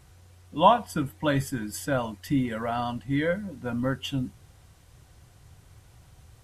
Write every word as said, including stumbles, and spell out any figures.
Lots of places sell tea around here, the merchant